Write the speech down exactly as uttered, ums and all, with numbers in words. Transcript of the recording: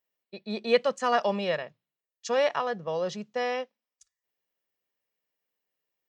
je to celé o miere. Čo je ale dôležité,